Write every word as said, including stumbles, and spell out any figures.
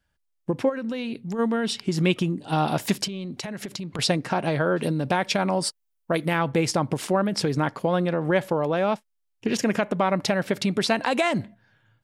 Reportedly, rumors, he's making uh, a fifteen, ten or fifteen percent cut, I heard, in the back channels right now based on performance. So he's not calling it a riff or a layoff. They're just going to cut the bottom ten or fifteen percent again.